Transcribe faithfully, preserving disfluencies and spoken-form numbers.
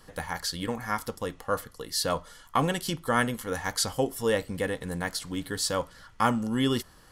the Hexa. You don't have to play perfectly. So I'm going to keep grinding for the Hexa. Hopefully I can get it in the next week or so. I'm really